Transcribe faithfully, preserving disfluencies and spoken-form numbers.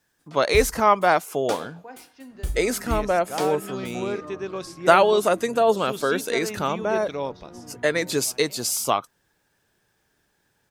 But Ace Combat four, Ace Combat four for me, that was, I think that was my first Ace Combat, and it just, it just sucked.